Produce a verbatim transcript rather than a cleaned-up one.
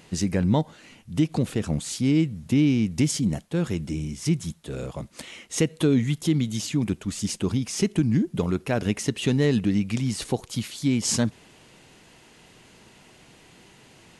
mais également des conférenciers, des dessinateurs et des éditeurs. Cette huitième édition de Tous Historiques s'est tenue dans le cadre exceptionnel de l'église fortifiée Saint